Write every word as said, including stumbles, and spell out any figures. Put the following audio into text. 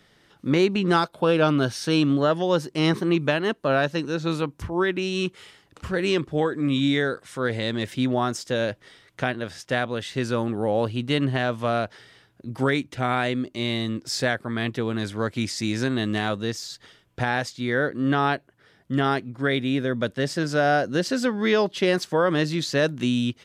Maybe not quite on the same level as Anthony Bennett, but I think this is a pretty, pretty important year for him if he wants to kind of establish his own role. He didn't have a great time in Sacramento in his rookie season, and now this past year, not not great either. But this is a this is a real chance for him. As you said, the